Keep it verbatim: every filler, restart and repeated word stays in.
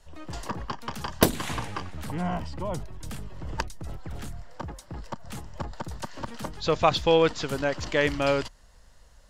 Yes, go. So fast forward to the next game mode.